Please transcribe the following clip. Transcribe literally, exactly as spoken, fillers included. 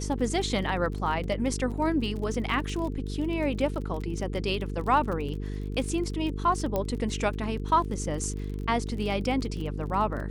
supposition, I replied that Mister Hornby was in actual pecuniary difficulties at the date of the robbery, it seems to me possible to construct a hypothesis as to the identity of the robber.